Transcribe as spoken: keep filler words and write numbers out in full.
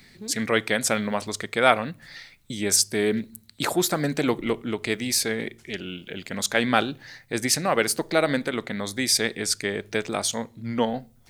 uh-huh. sin Roy Kent, salen nomás los que quedaron. Y este... Y justamente lo, lo, lo que dice el, el que nos cae mal es, dice, no, a ver, esto claramente lo que nos dice es que Ted Lasso no